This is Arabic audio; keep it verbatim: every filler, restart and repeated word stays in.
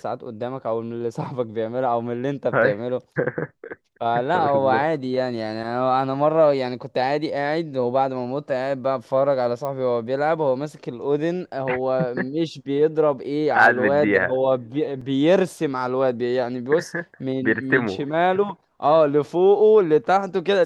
ساعات قدامك او من اللي صاحبك بيعمله او من اللي انت هاي. بتعمله. فلا هو بالظبط. عادي يعني يعني انا أنا مره يعني كنت عادي قاعد، وبعد ما مت قاعد بقى بتفرج على صاحبي وهو بيلعب، هو ماسك الاذن، هو مش بيضرب ايه على قاعد الواد، مديها. هو بي بيرسم على الواد، بي يعني بيبص من من بيرسموا. شماله اه لفوقه لتحته كده.